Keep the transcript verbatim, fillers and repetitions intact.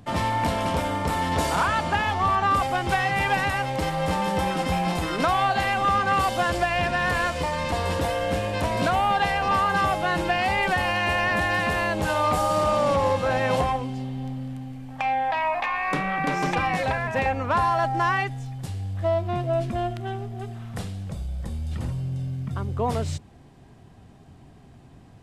I say one open, baby. No, they won't open, baby. No, they won't open, baby. No, they won't. Silent and violet night. I'm gonna